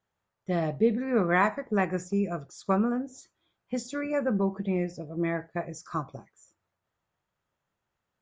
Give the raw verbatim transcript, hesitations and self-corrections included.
The bibliographic legacy of Exquemelin's "History of the Buccaneers of America" is complex.